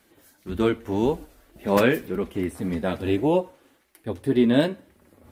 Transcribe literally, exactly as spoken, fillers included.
루돌프, 별 이렇게 있습니다. 그리고 벽트리는